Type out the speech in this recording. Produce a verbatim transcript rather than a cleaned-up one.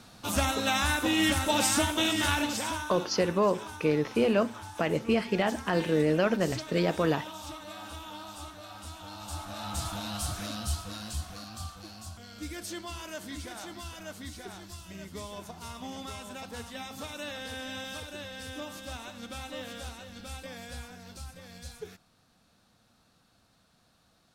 Observó que el cielo parecía girar alrededor de la estrella polar.